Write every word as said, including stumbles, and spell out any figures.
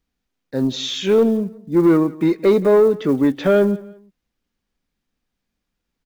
and soon you will be able to return